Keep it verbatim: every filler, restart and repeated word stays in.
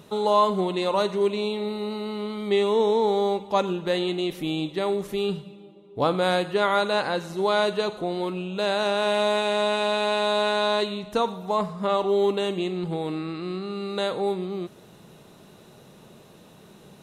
الله لرجل من قلبين في جوفه وما جعل أزواجكم اللائي تظهرون منهن أم